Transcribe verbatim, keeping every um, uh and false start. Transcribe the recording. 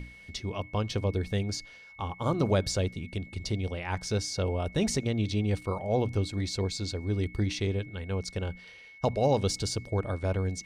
to a bunch of other things uh, on the website that you can continually access. So uh, thanks again, Eugenia, for all of those resources. I really appreciate it. And I know it's going to help all of us to support our veterans